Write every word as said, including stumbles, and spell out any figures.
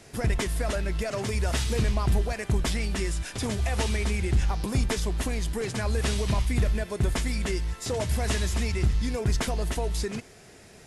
Predicate fell in the ghetto leader, lending my poetical genius to whoever may need it. I bleed this from Queensbridge, now living with my feet up, never defeated. So a president's needed. You know these colored folks and